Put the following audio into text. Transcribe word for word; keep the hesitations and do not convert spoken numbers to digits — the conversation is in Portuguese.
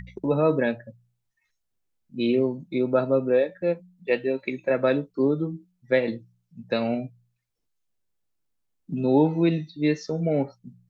o Barba Branca. E o, e o Barba Branca já deu aquele trabalho todo velho. Então, novo ele devia ser um monstro.